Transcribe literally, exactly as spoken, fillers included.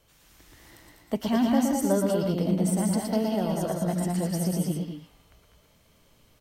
The campus is located in the Santa Fe Hills of Mexico City.